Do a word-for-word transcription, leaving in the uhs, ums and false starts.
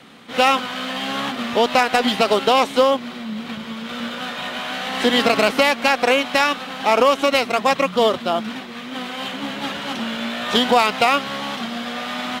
ottanta vista con dosso, sinistra tre secca, trenta, al rosso, destra quattro corta, cinquanta,